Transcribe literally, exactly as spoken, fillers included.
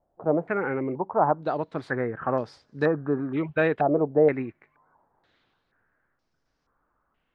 بكرة مثلًا أنا من بكرة هابدأ أبطّل سجاير خلاص، ده د اليوم ده تعمله بداية ليك.